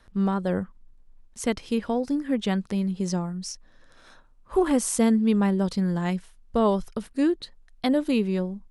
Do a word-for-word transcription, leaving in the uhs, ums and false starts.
"Mother," said he, holding her gently in his arms, "who has sent me my lot in life, both of good and of evil?